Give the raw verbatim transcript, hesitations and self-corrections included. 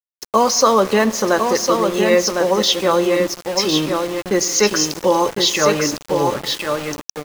Also again selected also in the year's All-Australian team, his sixth All-Australian award.